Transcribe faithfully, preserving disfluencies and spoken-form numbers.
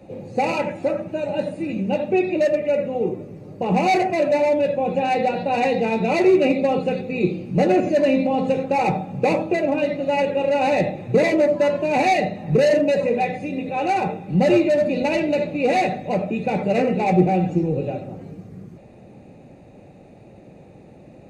साठ सत्तर अस्सी नब्बे किलोमीटर दूर पहाड़ पर गांव में पहुंचाया जाता है, जहां गाड़ी नहीं पहुंच सकती, मनुष्य नहीं पहुंच सकता, डॉक्टर वहां इंतजार कर रहा है, ड्रोन उतरता है, ड्रोन में से वैक्सीन निकाला, मरीजों की लाइन लगती है और टीकाकरण का अभियान शुरू हो जाता है।